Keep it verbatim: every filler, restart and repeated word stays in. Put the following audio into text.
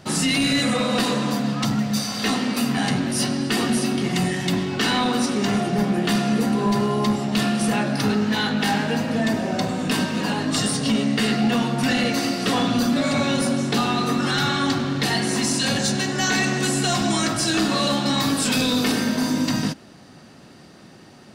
Zero on the night. Once again I was getting unbelievable, cause I could not have it better, but I just can't get no play from the girls all around as they search the night for someone to hold on to.